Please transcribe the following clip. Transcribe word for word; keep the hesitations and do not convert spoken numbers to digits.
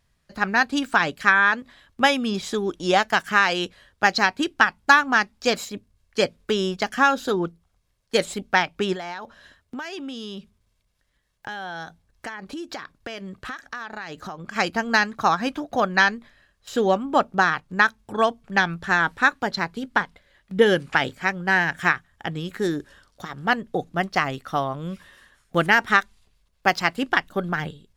ทำหน้าที่ฝ่ายค้านไม่มีซูเอียกับใครประชาธิปัตย์ตั้งมาเจ็ดสิบเจ็ดปีจะเข้าสู่เจ็ดสิบแปดปีแล้วไม่มีเอ่อการที่จะเป็นพรรคอะไรของใครทั้งนั้นขอให้ทุกคนนั้นสวมบทบาทนักรบนำพาพรรคประชาธิปัตย์เดินไปข้างหน้าค่ะอันนี้คือความมั่นอกมั่นใจของหัวหน้าพรรคประชาธิปัตย์คนใหม่